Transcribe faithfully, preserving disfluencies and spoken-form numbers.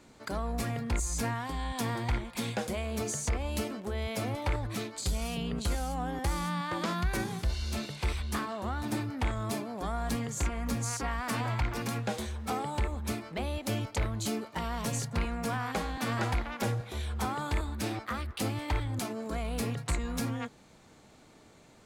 Go inside, they say it will change your life. I wanna know what is inside. Oh, baby, don't you ask me why. Oh, I can't wait to